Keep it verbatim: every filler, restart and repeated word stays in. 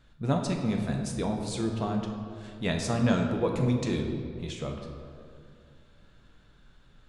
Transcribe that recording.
Without taking offense, the officer replied, "Yes, I know, but what can we do?" He shrugged.